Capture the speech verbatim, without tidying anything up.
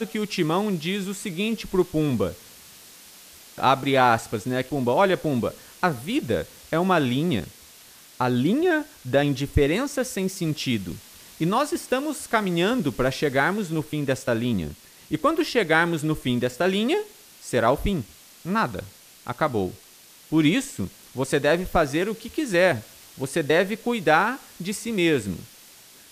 que o Timão diz o seguinte pro Pumba, abre aspas, né, Pumba, olha Pumba, a vida é uma linha, a linha da indiferença sem sentido, e nós estamos caminhando para chegarmos no fim desta linha, e quando chegarmos no fim desta linha, será o fim, nada, acabou. Por isso, você deve fazer o que quiser, você deve cuidar de si mesmo.